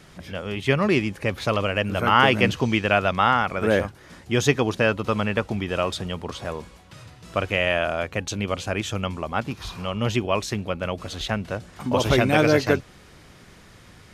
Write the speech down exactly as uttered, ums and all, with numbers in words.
No, jo no li he dit que celebrarem demà Exactament. I que ens convidarà demà, res d'això. Jo sé que vostè de tota manera convidarà el senyor Porcel, perquè aquests aniversaris són emblemàtics. No, no és igual cinquanta-nou que seixanta, o seixanta que seixanta.